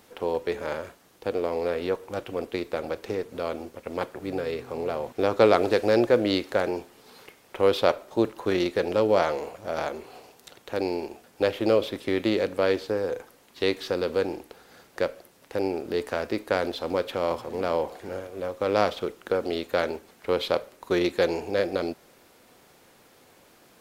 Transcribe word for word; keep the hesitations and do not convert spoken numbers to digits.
โทรไปหาท่านรองนายกรัฐมนตรีต่างประเทศดอนปรมัตถ์วินัยของเราแล้วก็หลังจากนั้นก็มีการโทรศัพท์พูดคุยกันระหว่างท่าน National Security Advisor เจค ซัลลิวันกับท่านเลขาธิการสมช.ของเรานะแล้วก็ล่าสุดก็มีการโทรศัพท์คุยกันแนะนำ